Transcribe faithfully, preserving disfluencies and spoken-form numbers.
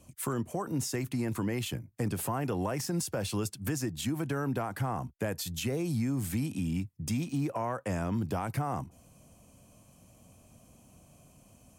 For important safety information and to find a licensed specialist, visit Juvederm dot com. That's J U V E D E R M dot com.